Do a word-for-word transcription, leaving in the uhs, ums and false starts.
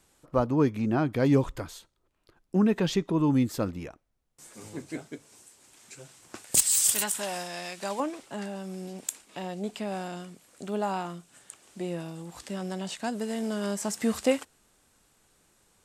badu egina gai hortaz. Unek hasiko du mintzaldia. Beraz, uh, gauan, um, uh, nik uh, duela be uh, urte handan askat, beden uh, zazpi urte.